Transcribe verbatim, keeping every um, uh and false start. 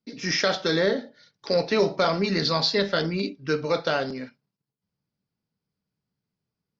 du Chastelet comptait au parmi les anciennes familles de Bretagne.